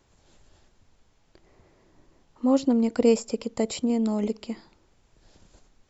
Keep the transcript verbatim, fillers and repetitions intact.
можно мне крестики точнее нолики